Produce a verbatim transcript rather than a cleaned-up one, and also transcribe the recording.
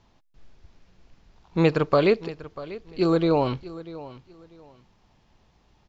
митрополит илларион